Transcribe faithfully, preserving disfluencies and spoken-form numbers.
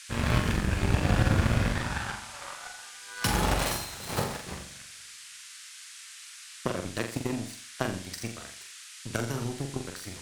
Per evitar accidents, anticipa't. Dalt de la moto protecció.